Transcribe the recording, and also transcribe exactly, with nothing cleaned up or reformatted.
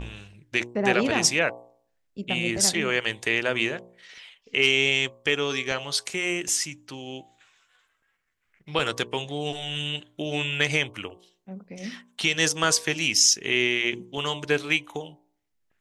mm, de, de la de la vida felicidad. y también Y de la sí, vida. obviamente de la vida. Eh, pero digamos que si tú, bueno, te pongo un, un ejemplo. Ok. ¿Quién es más feliz? Eh, ¿un hombre rico